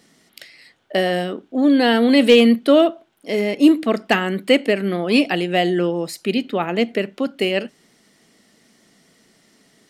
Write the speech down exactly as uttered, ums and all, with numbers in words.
eh, un, un evento eh, importante per noi a livello spirituale per poter